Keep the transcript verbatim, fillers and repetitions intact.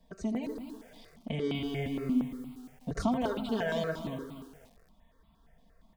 רציניים. התחלנו להבין שעליי אנחנו